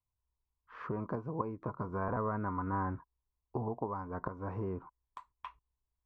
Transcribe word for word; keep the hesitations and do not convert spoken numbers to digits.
shwenka zowaitu akazaara abaana munaana, ow'okubanza akaza aheeru